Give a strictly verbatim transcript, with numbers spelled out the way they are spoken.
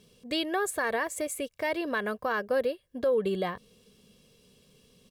ଦିନସାରା ସେ ଶିକାରୀମାନଙ୍କ ଆଗରେ ଦୌଡ଼ିଲା ।